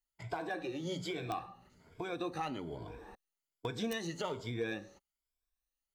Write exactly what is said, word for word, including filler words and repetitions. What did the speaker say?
大家给个意见嘛，不要都看着我嘛。我今天是召集人，